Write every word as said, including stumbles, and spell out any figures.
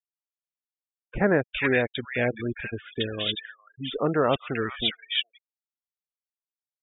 Kenneth reacted badly to the steroid. He's under observation.